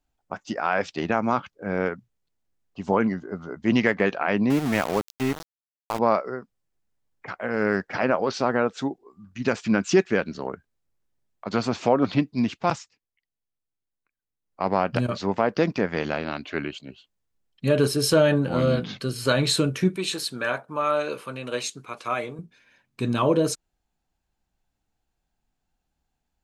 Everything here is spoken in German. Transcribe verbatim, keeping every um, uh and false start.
was die AfD da macht. Äh, die wollen äh, weniger Geld einnehmen, mehr ausgeben, aber äh, ke- äh, keine Aussage dazu, wie das finanziert werden soll. Also dass das vorne und hinten nicht passt. Aber da, Ja. so weit denkt der Wähler natürlich nicht. Ja, das ist ein, äh, Und das ist eigentlich so ein typisches Merkmal von den rechten Parteien. Genau das